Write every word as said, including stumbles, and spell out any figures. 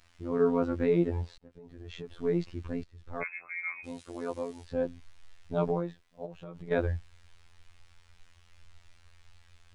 The order was obeyed, and stepping to the ship's waist, he placed his power against the whaleboat and said, "Now boys, all shove together."